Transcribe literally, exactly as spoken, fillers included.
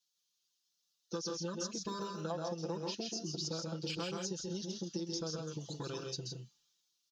Das Finanzgebaren Nathan Rothschilds unterscheidet sich nicht von dem seiner Konkurrenten.